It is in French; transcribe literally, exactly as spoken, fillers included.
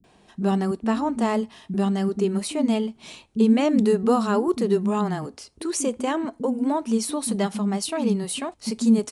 Burn-out parental, burn-out émotionnel et même de bore-out, de brown-out. Tous ces termes augmentent les sources d'informations et les notions, ce qui n'est